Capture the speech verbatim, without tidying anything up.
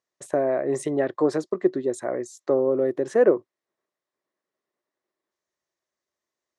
hasta enseñar cosas porque tú ya sabes todo lo de tercero.